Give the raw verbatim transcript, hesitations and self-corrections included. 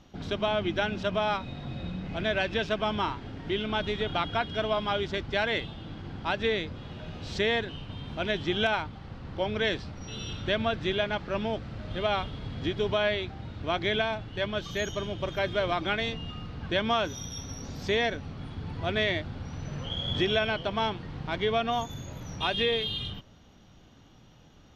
લોકસભા, વિધાનસભા અને રાજ્યસભામાં બિલમાંથી જે બાકાત કરવામાં આવી છે ત્યારે આજે શહેર અને જિલ્લા કોંગ્રેસ તેમજ જિલ્લાના પ્રમુખ એવા જીતુભાઈ વાઘેલા તેમજ શહેર પ્રમુખ પ્રકાશભાઈ વાઘાણી તેમજ શહેર અને જિલ્લાના તમામ આગેવાનો આજે